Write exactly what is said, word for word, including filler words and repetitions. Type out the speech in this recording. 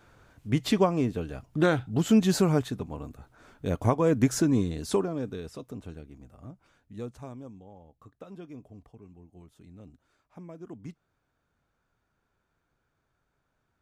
미치광이 전략. 네. 무슨 짓을 할지도 모른다. 예, 과거에 닉슨이 소련에 대해 썼던 전략입니다. 여차하면 뭐 극단적인 공포를 몰고 올 수 있는 한마디로 미